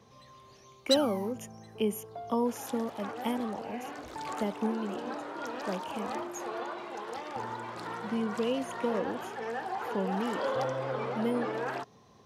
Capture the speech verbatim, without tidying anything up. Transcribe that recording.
Goat is also an animal that ruminate like cats. We raise goats for meat, milk,